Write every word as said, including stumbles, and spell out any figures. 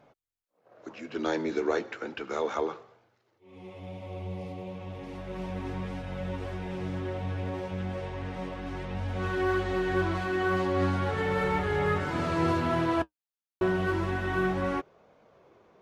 Would you deny me the right to enter Valhalla?